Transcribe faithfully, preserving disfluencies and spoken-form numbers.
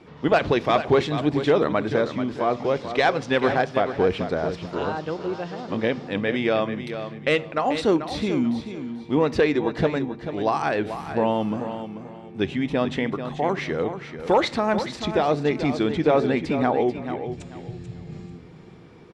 We might play five questions with each other. I might just ask you five questions. Gavin's never had five questions asked before. I don't believe I have. Okay, and maybe, um, and, and also, too, we want to tell you that we're coming live from the Hueytown Chamber Car Show. First time since two thousand eighteen. So in two thousand eighteen, how old are you?